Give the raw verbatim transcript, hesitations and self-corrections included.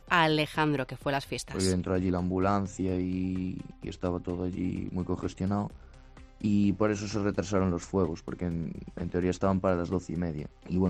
a Alejandro, que fue a las fiestas. Porque entró allí la ambulancia y, y estaba todo allí muy congestionado. Y por eso se retrasaron los fuegos, porque en, en teoría estaban para las doce y media. Y bueno,